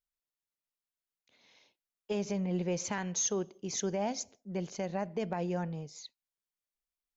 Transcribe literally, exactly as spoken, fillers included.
És en el vessant sud i sud-est del Serrat de Baiones.